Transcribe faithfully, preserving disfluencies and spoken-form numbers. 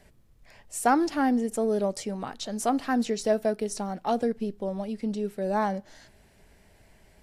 Sometimes it's a little too much, and sometimes you're so focused on other people and what you can do for them